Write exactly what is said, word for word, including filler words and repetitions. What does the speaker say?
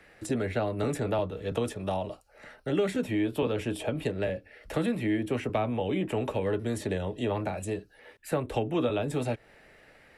基本上能请到的也都请到了。那乐视体育做的是全品类，腾讯体育就是把某一种口味的冰淇淋一网打尽，像头部的篮球赛